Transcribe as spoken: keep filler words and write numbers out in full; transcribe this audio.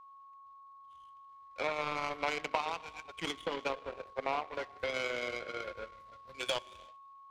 Uh, nou, in de basis is het natuurlijk zo dat we voornamelijk uh, inderdaad